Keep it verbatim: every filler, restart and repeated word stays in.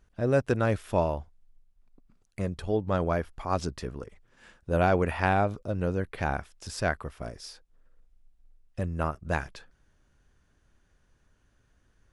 I let the knife fall and told my wife positively that I would have another calf to sacrifice, and not that.